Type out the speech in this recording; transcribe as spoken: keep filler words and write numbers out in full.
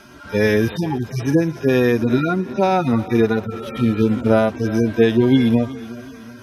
Eh, diciamo che il presidente dell'ANCA, nonché della, della presidente Iovino,